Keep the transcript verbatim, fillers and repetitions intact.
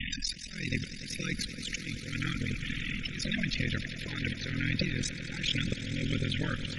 Society that dislikes mainstream monotony is an imitator fond of his own ideas, passionate only with his works.